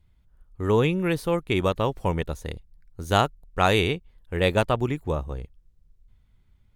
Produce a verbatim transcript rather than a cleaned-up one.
ৰয়িং ৰেচৰ কেইবাটাও ফৰ্মেট আছে, যাক প্ৰায়ে ৰেগাটা বুলি কোৱা হয়।